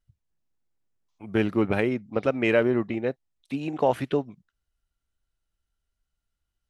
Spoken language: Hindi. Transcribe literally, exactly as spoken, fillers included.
बिल्कुल भाई, मतलब मेरा भी रूटीन है, तीन कॉफी तो